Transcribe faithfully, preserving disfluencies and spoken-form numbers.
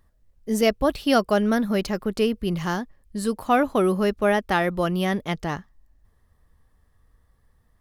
জেপত সি অকণমান হৈ থাকোঁতেই পিন্ধা জোখৰ সৰু হৈ পৰা তাৰ বনিয়ান এটা